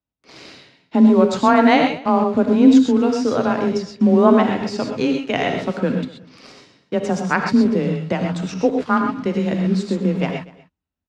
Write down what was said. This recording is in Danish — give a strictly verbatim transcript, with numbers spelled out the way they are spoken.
Han hiver trøjen af, og på den ene skulder sidder der et modermærke, som ikke er alt for kønt. Jeg tager straks mit øh, dermatoskop frem, det er det her lille stykke værk.